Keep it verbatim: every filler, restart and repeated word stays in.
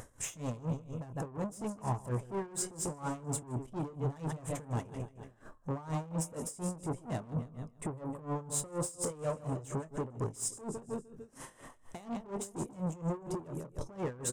shame that the wincing author hears his lines repeated night after night, lines that seem to him to have grown so stale and disreputably stupid, and which the ingenuity of the players